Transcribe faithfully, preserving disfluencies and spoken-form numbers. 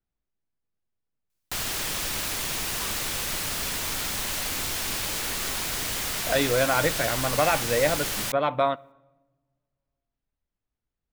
ايوه انا عارفها يا عم، انا بلعب زيها بس مش بلعب بقى.